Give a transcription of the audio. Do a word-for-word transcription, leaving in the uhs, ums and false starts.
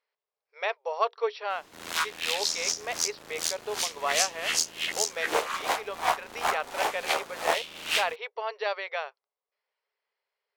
ਮੈਂ ਬਹੁਤ ਖੁਸ਼ ਹਾਂ ਕਿ ਜੋ ਕੇਕ ਮੈਂ ਇਸ ਬੇਕਰ ਤੋਂ ਮੰਗਵਾਇਆ ਹੈ ਉਹ ਮੈਨੂੰ ਵੀਹ ਕਿਲੋਮੀਟਰ ਦੀ ਯਾਤਰਾ ਕਰਨ ਦੀ ਬਜਾਏ ਘਰ ਹੀ ਪਹੁੰਚ ਜਾਵੇਗਾ।